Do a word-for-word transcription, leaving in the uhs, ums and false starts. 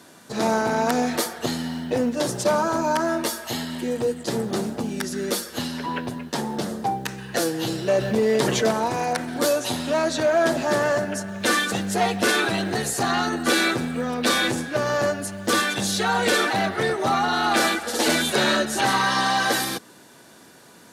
In this time, give it to me easy, and let me try with pleasured hands to take you in the sun to promised lands, to show you everyone it's the time.